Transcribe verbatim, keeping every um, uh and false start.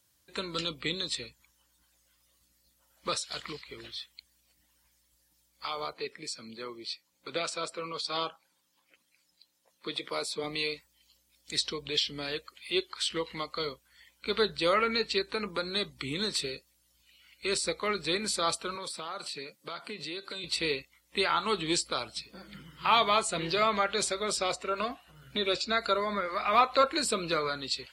બંને ભિન્ન છે, બસ આટલું કહેવું છે. આ વાત એટલી સમજાવવી છે. બધા શાસ્ત્રોનો સાર પૂજ્યપાદ સ્વામીએ ઇષ્ટોપદેશમાં એક એક શ્લોકમાં કહ્યો કે ભાઈ જળ અને ચેતન બંને ભિન્ન છે. એ સકળ જૈન શાસ્ત્રનો સાર છે. બાકી જે કંઈ છે તે આનો જ વિસ્તાર છે. આ વાત સમજાવવા માટે સકળ શાસ્ત્રનો ની રચના કરવામાં આ વાત તો એટલી સમજાવવાની છે.